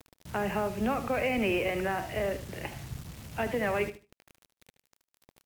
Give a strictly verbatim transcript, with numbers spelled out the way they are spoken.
I have not got any in that, uh, I don't know, like